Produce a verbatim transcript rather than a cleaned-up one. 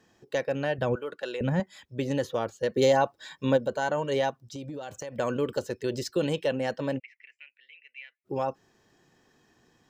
क्या करना है, डाउनलोड कर लेना है बिजनेस व्हाट्सएप। ये आप मैं बता रहा हूँ ना, ये आप जीबी व्हाट्सएप डाउनलोड कर सकते हो। जिसको नहीं करने आता मैंने डिस्क्रिप्शन पे लिंक दिया, वो आप